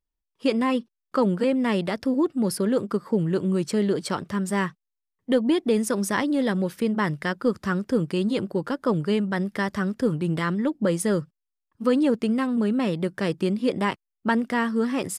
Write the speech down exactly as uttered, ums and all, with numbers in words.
Hiện nay, cổng game này đã thu hút một số lượng cực khủng lượng người chơi lựa chọn tham gia. Được biết đến rộng rãi như là một phiên bản cá cược thắng thưởng kế nhiệm của các cổng game bắn cá thắng thưởng đình đám lúc bấy giờ. Với nhiều tính năng mới mẻ được cải tiến hiện đại, bắn cá hứa hẹn